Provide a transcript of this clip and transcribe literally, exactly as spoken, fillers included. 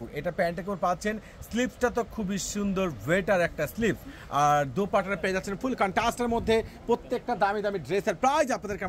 এটা প্যান্টে করে পাচ্ছেন, স্লিপসটা তো খুবই সুন্দর ওয়েটার একটা স্লিপস, আর দোপাট্টাটা পেয়ে যাচ্ছেন ফুল কন্ট্রাস্টের মধ্যে। প্রত্যেকটা দামি দামি ড্রেসের প্রাইস আপনাদেরকে